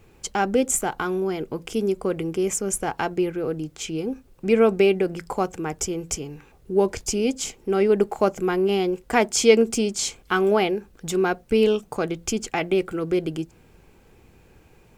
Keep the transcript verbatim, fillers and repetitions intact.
Tich Abich saa ang'wen okinyi kod Ngeso saa abiriyo odiechieng' biro bedo gi koth matin tin. Wuok Tich noyud koth mang'eny ka chieng' Tich Ang'wen, Jumapil kod Tich Adek nobed gi